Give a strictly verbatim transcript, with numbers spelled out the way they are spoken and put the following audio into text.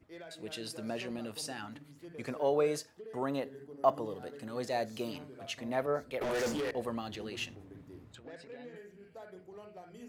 which is the measurement of sound, you can always bring it up a little bit. You can always add gain, but you can never get rid of overmodulation. So once again,